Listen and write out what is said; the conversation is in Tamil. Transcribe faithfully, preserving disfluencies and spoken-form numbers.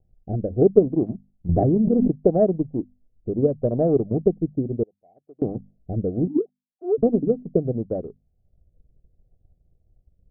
அந்த ஹோட்டல் ரூம் பயங்கர சுத்தமா இருந்துச்சு. தெரியாதனமா ஒரு மூட்டை பூச்சி இருந்ததை பார்த்ததும் அந்த ஊர் உடனடியா சுத்தம் பண்ணிட்டாரு.